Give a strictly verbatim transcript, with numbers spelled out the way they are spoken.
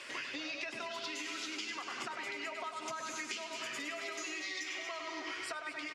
Em questão de rios de rima, sabe que eu faço a divisão. E hoje eu me estimo, mano, sabe que